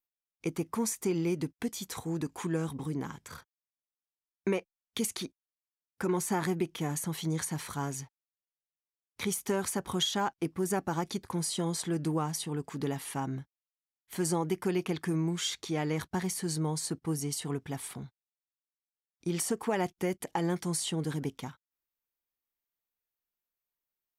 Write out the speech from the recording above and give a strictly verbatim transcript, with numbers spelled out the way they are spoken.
était constellé de petits trous de couleur brunâtre. « Mais qu'est-ce qui... » commença Rebecca sans finir sa phrase. Krister s'approcha et posa par acquis de conscience le doigt sur le cou de la femme, faisant décoller quelques mouches qui allèrent paresseusement se poser sur le plafond. Il secoua la tête à l'intention de Rebecca.